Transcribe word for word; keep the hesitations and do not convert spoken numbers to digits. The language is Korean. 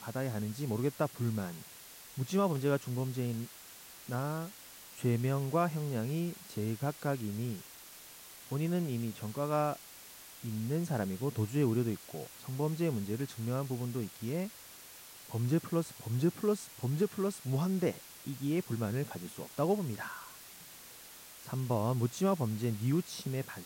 받아야 하는지 모르겠다 불만. 묻지마 범죄가 중범죄이나 죄명과 형량이 제각각이니 본인은 이미 전과가 있는 사람이고 도주의 우려도 있고 성범죄의 문제를 증명한 부분도 있기에 범죄 플러스 범죄 플러스 범죄 플러스 무한대이기에 불만을 가질 수 없다고 봅니다. 삼 번 묻지마 범죄 뉘우침의